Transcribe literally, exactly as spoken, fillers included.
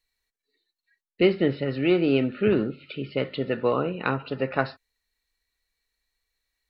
"Business has really improved," he said to the boy after the customer